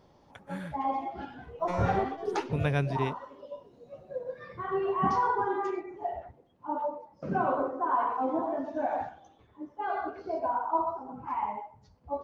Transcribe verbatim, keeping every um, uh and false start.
こんな感じで。